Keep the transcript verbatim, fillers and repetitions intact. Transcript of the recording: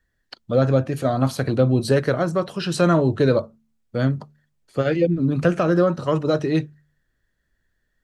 بدات بقى تقفل على نفسك الباب وتذاكر، عايز بقى تخش ثانوي وكده بقى، فاهم؟ فهي من ثالثه اعدادي وانت خلاص بدات ايه،